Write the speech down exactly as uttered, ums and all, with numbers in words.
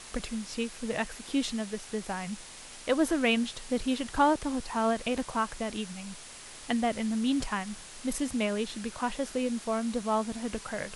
opportunity for the execution of this design, it was arranged that he should call at the hotel at eight o'clock that evening, and that in the meantime Missus Maylie should be cautiously informed of all that had occurred.